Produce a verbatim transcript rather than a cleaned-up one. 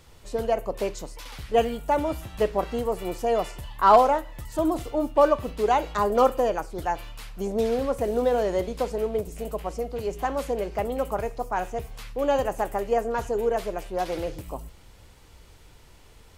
de arcotechos, rehabilitamos deportivos, museos. Ahora somos un polo cultural al norte de la ciudad. Disminuimos el número de delitos en un veinticinco por ciento y estamos en el camino correcto para ser una de las alcaldías más seguras de la Ciudad de México.